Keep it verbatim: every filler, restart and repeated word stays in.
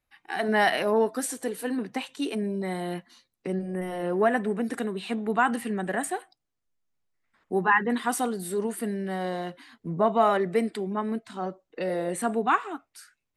انا هو قصة الفيلم بتحكي ان ان ولد وبنت كانوا بيحبوا بعض في المدرسة، وبعدين حصلت ظروف ان بابا البنت ومامتها آه، سابوا بعض.